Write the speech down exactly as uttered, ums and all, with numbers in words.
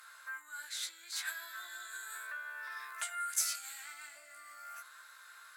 我时常